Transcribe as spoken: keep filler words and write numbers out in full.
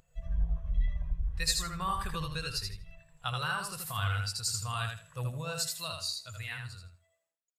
This remarkable ability allows the fire ants to survive the worst floods of the Amazon.